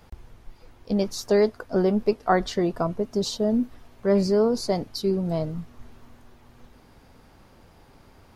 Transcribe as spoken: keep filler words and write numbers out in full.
In its third Olympic archery competition, Brazil sent two men.